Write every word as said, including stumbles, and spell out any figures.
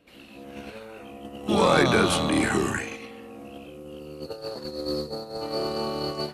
Why doesn't he hurry?